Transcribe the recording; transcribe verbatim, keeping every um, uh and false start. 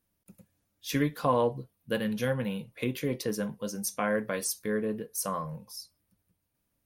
She recalled that in Germany, patriotism was inspired by spirited songs.